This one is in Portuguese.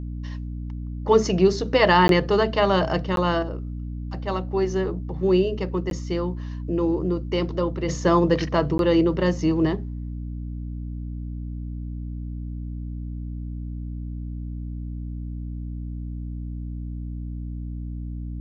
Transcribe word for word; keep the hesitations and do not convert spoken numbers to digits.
conseguiu superar, né, toda aquela aquela aquela coisa ruim que aconteceu no no tempo da opressão, da ditadura aí no Brasil, né.